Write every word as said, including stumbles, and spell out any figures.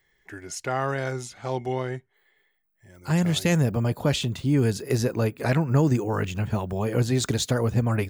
to star as Hellboy. And I understand that, but my question to you is, is it like, I don't know the origin of Hellboy, or is he just going to start with him already